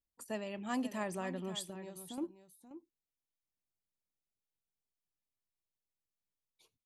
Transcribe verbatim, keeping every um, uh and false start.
severim. Hangi Evet, tarzlardan hangi tarzlardan hoşlanıyorsun? hoşlanıyorsun?